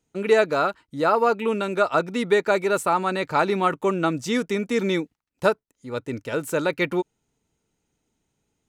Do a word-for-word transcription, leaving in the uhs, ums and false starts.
ಅಂಗ್ಡ್ಯಾಗ ಯಾವಾಗ್ಲೂ ನಂಗ ಅಗ್ದೀ ಬೇಕಾಗಿರ ಸಾಮಾನೇ ಖಾಲಿ ಮಾಡ್ಕೊಂಡ್ ನಮ್ ಜೀವ್ ತಿಂತೀರ್ ನೀವ್, ಧತ್ ಇವತ್ತಿನ್ ಕೆಲ್ಸೆಲ್ಲ ಕೆಟ್ವು.